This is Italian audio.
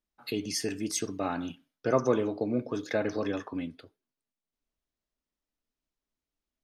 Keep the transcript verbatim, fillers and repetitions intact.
che i disservizi urbani, però volevo comunque tirare fuori l'argomento.